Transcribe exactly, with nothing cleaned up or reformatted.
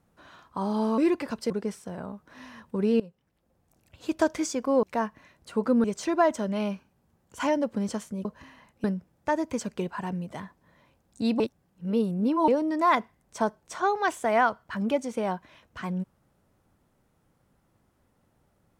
아, 왜 이렇게 갑자기 모르겠어요. 우리 히터 트시고, 그러니까 조금은 출발 전에 사연도 보내셨으니까 따뜻해졌길 바랍니다. 이보 미님, 예은 누나, 저 처음 왔어요. 반겨주세요. 반